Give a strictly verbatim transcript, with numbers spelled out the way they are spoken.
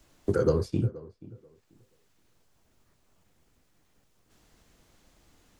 的东西。